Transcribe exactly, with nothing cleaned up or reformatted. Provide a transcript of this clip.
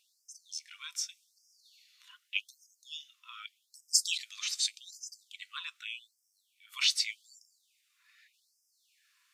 Закрывается. Столько того, что все понимали, это ваш тем.